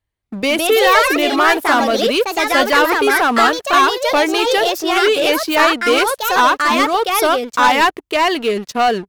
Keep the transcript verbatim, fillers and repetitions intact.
बेसी रास निर्माण सामग्री, सजावटी सामान आ फर्नीचर पूर्वी एशियाई देश आ यूरोप सँ आयात कयल गेल छल।